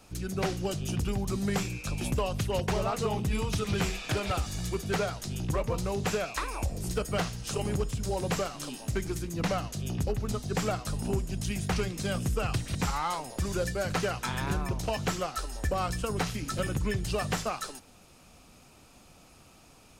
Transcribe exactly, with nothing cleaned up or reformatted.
You know what you do to me. It starts off, well, I don't usually. Then I whipped it out, rubber no doubt. Step out, show me what you all about. Fingers in your mouth, open up your blouse, pull your G-string down south. Ow. Blew that back out in the parking lot by a Cherokee and a green drop top.